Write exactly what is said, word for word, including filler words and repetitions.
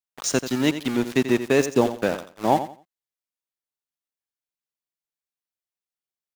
satiné qui me fait des fesses d'enfer, non?